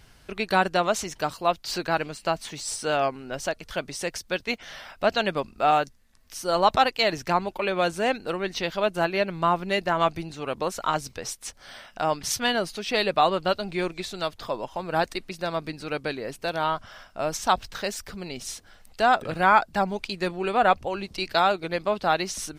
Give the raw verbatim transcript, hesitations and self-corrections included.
კი გარდავას ის გახლავთ გარემოს დაცვის საკითხების ექსპერტი. ბატონებო, ლაპარაკი არის გამოკვლევაზე, რომელიც შეეხება ძალიან მავნე დამაბინძურებელს, ასბესტს. მსმენელს თუ შეიძლება ალბათ ბატონ გიორგის უნდა ვთხოვო, ხომ, რა ტიპის დამაბინძურებელია ეს და რა საფრთხეს ქმნის და რა დამოკიდებულება, რა პოლიტიკა გნებავთ არის